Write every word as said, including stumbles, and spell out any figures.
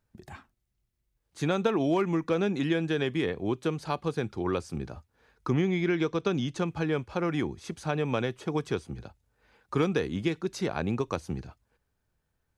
지난달 오월 물가는 일 년 전에 비해 오 점 사 퍼센트 올랐습니다. 금융위기를 겪었던 이천팔 년 팔월 이후 십사 년 만에 최고치였습니다. 그런데 이게 끝이 아닌 것 같습니다.